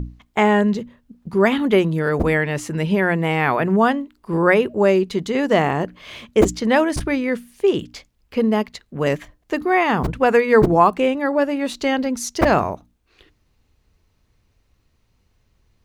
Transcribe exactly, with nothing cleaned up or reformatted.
and grounding your awareness in the here and now. And one great way to do that is to notice where your feet connect with the ground, whether you're walking or whether you're standing still.